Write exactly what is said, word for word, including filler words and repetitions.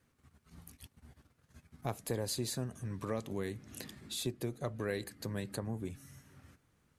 After a season on Broadway, she took a break to make a movie.